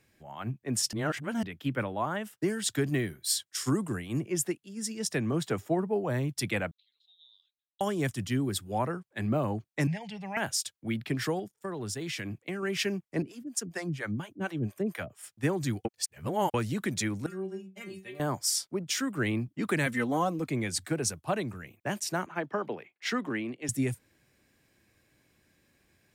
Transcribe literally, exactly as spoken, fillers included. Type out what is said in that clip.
on instead to keep it alive, there's good news. TruGreen is the easiest and most affordable way to get a all you have to do is water and mow, and they'll do the rest. Weed control, fertilization, aeration, and even some things you might not even think of. They'll do all while you can do literally anything else. With TruGreen, you can have your lawn looking as good as a putting green. That's not hyperbole. TruGreen is the